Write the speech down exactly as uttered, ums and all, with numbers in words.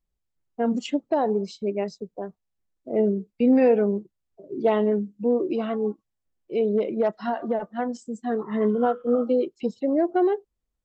Yani bu çok değerli bir şey gerçekten. Ee, bilmiyorum yani bu yani e, yapar, yapar mısın sen? Hani bunun hakkında bir fikrim yok ama